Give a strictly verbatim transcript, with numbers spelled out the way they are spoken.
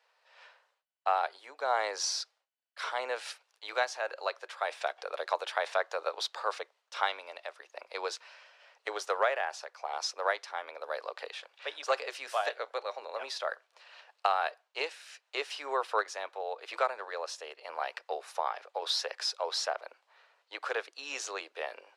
uh, you guys kind of, you guys had like the trifecta that I call the trifecta that was perfect timing and everything. It was, it was the right asset class, the right timing, and the right location. But you, so like if you, but, th- but hold on, let yeah. me start. Uh, if if you were, for example, if you got into real estate in like oh five, oh six, oh seven, you could have easily been